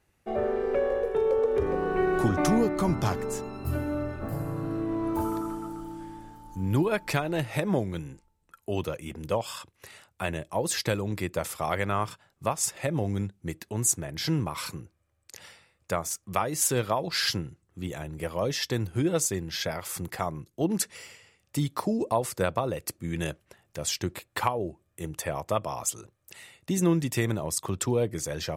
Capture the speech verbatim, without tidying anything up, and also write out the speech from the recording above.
Kultur kompakt. Nur keine Hemmungen. Oder eben doch. Eine Ausstellung geht der Frage nach, was Hemmungen mit uns Menschen machen. Das weiße Rauschen, wie ein Geräusch den Hörsinn schärfen kann. Und die Kuh auf der Ballettbühne, das Stück Kau im Theater Basel. Dies nun die Themen aus Kultur, Gesellschaft